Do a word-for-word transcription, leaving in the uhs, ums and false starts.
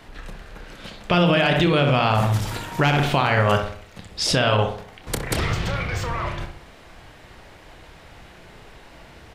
By the way, I do have um, rapid fire on, so...